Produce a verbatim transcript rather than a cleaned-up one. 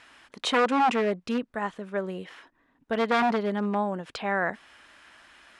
The children drew a deep breath of relief, but it ended in a moan of terror.